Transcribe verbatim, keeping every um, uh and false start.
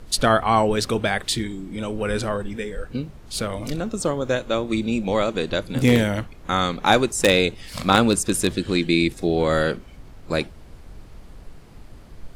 start, I always go back to, you know, what is already there. Mm-hmm. So, and nothing's wrong with that, though. We need more of it, definitely. Yeah. Um, I would say mine would specifically be for, like,